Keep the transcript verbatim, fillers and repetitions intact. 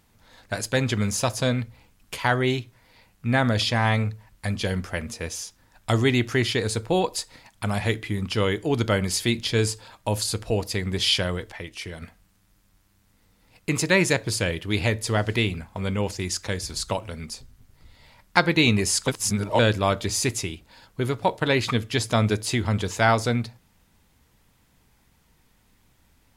That's Benjamin Sutton, Carrie, Nama Shang and Joan Prentice. I really appreciate your support and I hope you enjoy all the bonus features of supporting this show at Patreon. In today's episode, we head to Aberdeen on the northeast coast of Scotland. Aberdeen is Scotland's third largest city, with a population of just under two hundred thousand.